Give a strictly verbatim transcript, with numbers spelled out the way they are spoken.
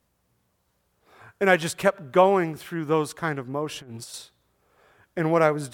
And I just kept going through those kind of motions. And what I was